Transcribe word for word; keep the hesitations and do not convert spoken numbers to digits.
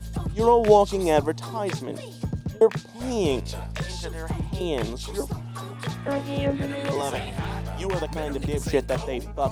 You're a walking advertisement. You're playing into their hands. You're... I love it. You are the kind of dipshit that they fuck